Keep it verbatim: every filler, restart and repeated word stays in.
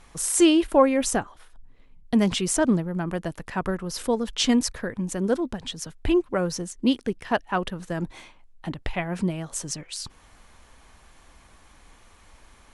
See for yourself." And then she suddenly remembered that the cupboard was full of chintz curtains and little bunches of pink roses neatly cut out of them, and a pair of nail scissors.